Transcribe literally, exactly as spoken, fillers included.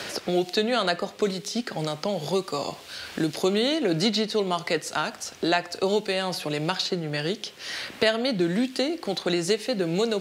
ont obtenu un accord politique en un temps record. Le premier, le Digital Markets Act, l'acte européen sur les marchés numériques, permet de lutter contre les effets de monopole